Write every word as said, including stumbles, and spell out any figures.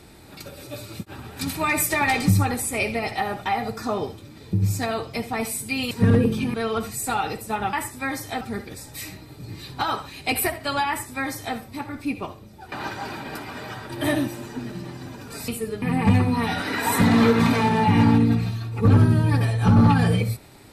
Before I start, I just want to say that um, I have a cold. So if I sneeze really in the middle of a song, it's not on last verse on purpose. Oh, except the last verse of Pepper People. These are the